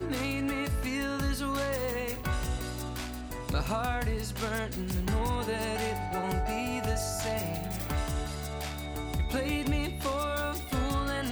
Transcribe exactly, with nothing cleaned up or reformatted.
made me feel this way. My heart is burnt and I know that it won't be the same. You played me for